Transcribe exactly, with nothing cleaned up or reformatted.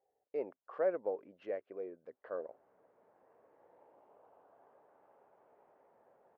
"Incredible," ejaculated the colonel.